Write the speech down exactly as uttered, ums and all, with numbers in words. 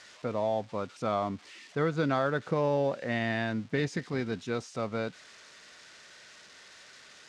at all, but um, there was an article, and basically the gist of it